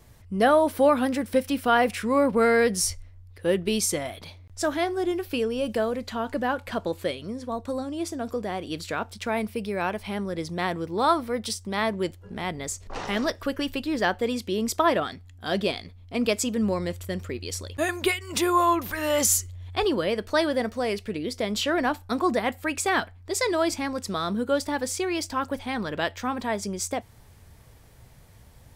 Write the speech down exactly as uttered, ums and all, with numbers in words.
No four hundred fifty-five truer words could be said. So Hamlet and Ophelia go to talk about couple things, while Polonius and Uncle Dad eavesdrop to try and figure out if Hamlet is mad with love or just mad with madness. Hamlet quickly figures out that he's being spied on, again, and gets even more miffed than previously. I'm getting too old for this! Anyway, the play within a play is produced, and sure enough, Uncle Dad freaks out. This annoys Hamlet's mom, who goes to have a serious talk with Hamlet about traumatizing his step-